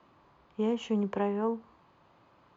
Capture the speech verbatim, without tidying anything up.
я еще не провел